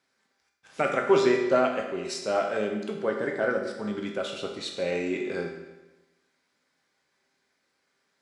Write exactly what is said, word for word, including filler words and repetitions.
L'altra cosetta è questa, eh, tu puoi caricare la disponibilità su Satispay, eh,